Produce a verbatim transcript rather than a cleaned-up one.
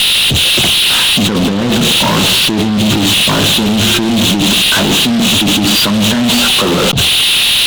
The bag or shaving is partially filled with icing which is sometimes colored.